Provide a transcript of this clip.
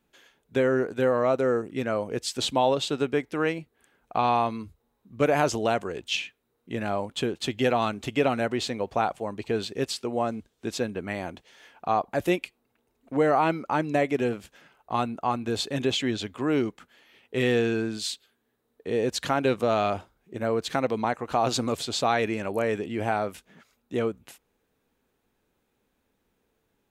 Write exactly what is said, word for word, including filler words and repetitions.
There, there are other, you know, it's the smallest of the big three, um, but it has leverage, you know, to, to get on, to get on every single platform because it's the one that's in demand. Uh, I think where I'm, I'm negative on, on this industry as a group is it's kind of a, you know, it's kind of a microcosm of society in a way that you have, you know,